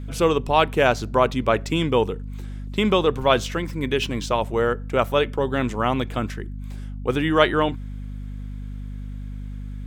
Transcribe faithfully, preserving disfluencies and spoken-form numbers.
episode of the podcast is brought to you by Team Builder. Team Builder provides strength and conditioning software to athletic programs around the country. Whether you write your own